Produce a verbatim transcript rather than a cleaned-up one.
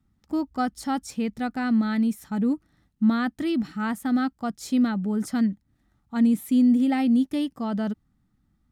को कच्छ क्षेत्रका मानिसहरू मातृभाषामा कच्छीमा बोल्छन् अनि सिन्धीलाई निकै कदर